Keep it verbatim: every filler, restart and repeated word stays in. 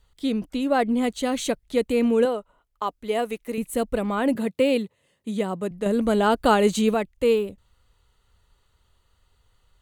किंमती वाढण्याच्या शक्यतेमुळं आपल्या विक्रीचं प्रमाण घटेल याबद्दल मला काळजी वाटते.